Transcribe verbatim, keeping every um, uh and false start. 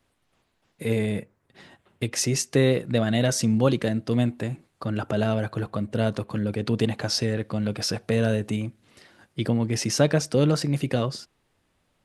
eh, existe de manera simbólica en tu mente, con las palabras, con los contratos, con lo que tú tienes que hacer, con lo que se espera de ti. Y como que si sacas todos los significados